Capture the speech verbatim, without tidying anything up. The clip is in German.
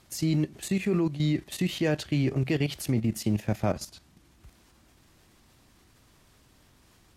Medizin, Psychologie, Psychiatrie und Gerichtsmedizin verfasst.